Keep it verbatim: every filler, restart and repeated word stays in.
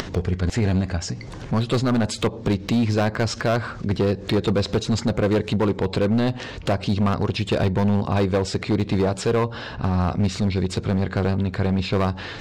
poprípade firemné kasy. Môže to znamenať stop pri tých zákazkách, kde tieto bezpečnostné previerky boli potrebné. Takých má určite aj Bonul, aj Well Security viacero a myslím, že vicepremiérka Veronika Remišová